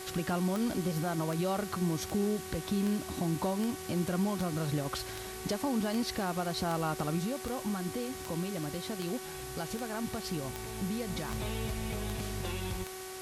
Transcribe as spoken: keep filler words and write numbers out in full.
Explicar el món des de Nova York, Moscou, Pequín, Hong Kong, entre molts altres llocs. Ja fa uns anys que va deixar la televisió, però manté, com ella mateixa diu, la seva gran passió, viatjar.